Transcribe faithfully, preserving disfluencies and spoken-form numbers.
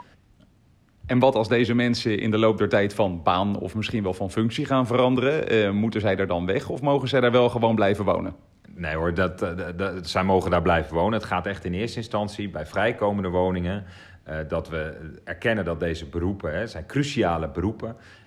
En wat als deze mensen in de loop der tijd van baan of misschien wel van functie gaan veranderen? Uh, moeten zij er dan weg of mogen zij daar wel gewoon blijven wonen? Nee hoor, dat, dat, dat, zij mogen daar blijven wonen. Het gaat echt in eerste instantie bij vrijkomende woningen... Uh, dat we erkennen dat deze beroepen, hè, zijn cruciale beroepen...